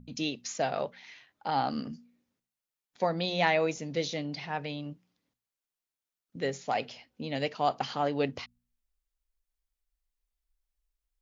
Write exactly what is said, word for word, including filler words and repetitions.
deep. So um, for me, I always envisioned having this, like, you know, they call it the Hollywood